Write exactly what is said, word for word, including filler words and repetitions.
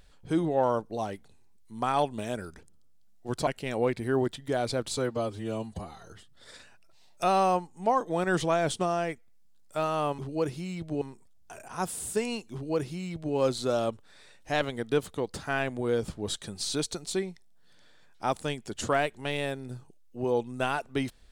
who are, like, mild-mannered. We're t- I can't wait to hear what you guys have to say about the umpires. Um, Mark Winters last night, um, what he will, I think what he was uh, having a difficult time with was consistency. I think the TrackMan will not be